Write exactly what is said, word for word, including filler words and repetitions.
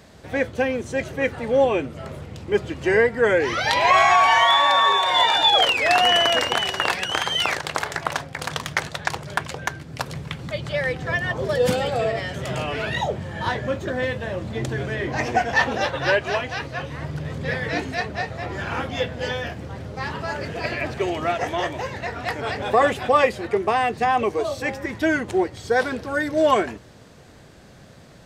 fifteen six fifty-one, Mister Jerry Gray. Hey Jerry, try not to let me make you an asshole. Hey, put your head down. Get too big. Congratulations. I'll get that. That's going right to mama. First place with a combined time of a sixty-two point seven three one.